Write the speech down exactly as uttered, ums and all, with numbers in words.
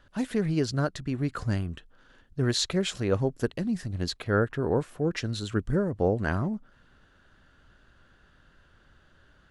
I fear he is not to be reclaimed. There is scarcely a hope that anything in his character or fortunes is repairable now.